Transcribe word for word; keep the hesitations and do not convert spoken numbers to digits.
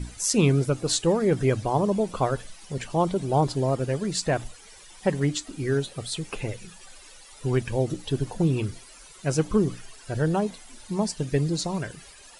It seems that the story of the abominable cart, which haunted Launcelot at every step, had reached the ears of Sir Kay, who had told it to the Queen, as a proof that her knight must have been dishonored.